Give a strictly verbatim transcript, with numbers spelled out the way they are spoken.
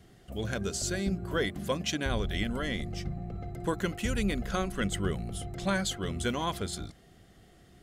will have the same great functionality and range. For computing in conference rooms, classrooms, and offices,